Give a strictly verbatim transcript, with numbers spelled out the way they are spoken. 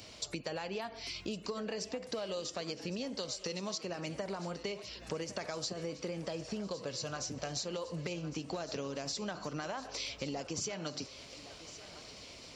hospitalaria. Y con respecto a los fallecimientos, tenemos que lamentar la muerte por esta causa de treinta y cinco personas en tan solo veinticuatro horas. Una jornada en la que se han noticiado